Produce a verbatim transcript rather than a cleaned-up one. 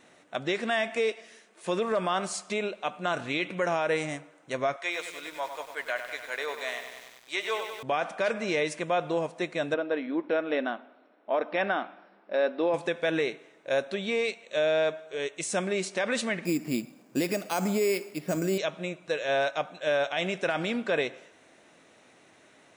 अब देखना है कि फजलुर रहमान स्टिल अपना रेट बढ़ा रहे हैं या वाकई असूली मौक़िफ़ पे डट के खड़े हो गए हैं। ये जो बात कर दी है इसके बाद दो हफ्ते के अंदर अंदर यू टर्न लेना और कहना दो हफ्ते पहले तो ये असम्बली इस्टेब्लिशमेंट की थी, लेकिन अब ये असम्बली अपनी आईनी तरामीम करे